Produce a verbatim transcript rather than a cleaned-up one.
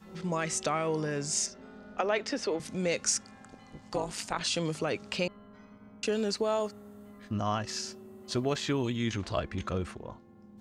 My style is, I like to sort of mix goth fashion with like king fashion as well. Nice. So what's your usual type you go for?